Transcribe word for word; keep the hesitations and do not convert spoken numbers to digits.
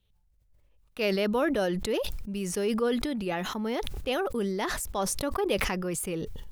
কেলেবৰ দলটোৱে বিজয়ী গ'লটো দিয়াৰ সময়ত তেওঁৰ উল্লাস স্পষ্টকৈ দেখা গৈছিল